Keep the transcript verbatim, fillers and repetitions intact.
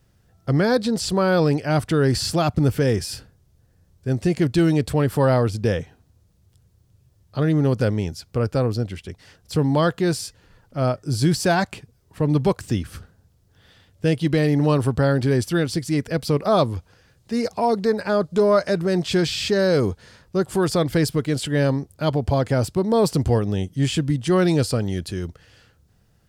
Imagine smiling after a slap in the face. Then think of doing it twenty-four hours a day. I don't even know what that means, but I thought it was interesting. It's from Marcus uh, Zusak from The Book Thief. Thank you, Banyan One, for powering today's three hundred sixty-eighth episode of the Ogden Outdoor Adventure Show. Look for us on Facebook, Instagram, Apple Podcasts, but most importantly, you should be joining us on YouTube.